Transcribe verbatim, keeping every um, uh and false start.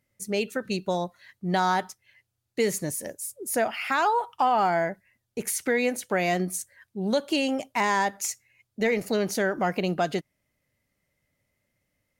It's made for people, not businesses. So how are experienced brands looking at their influencer marketing budget?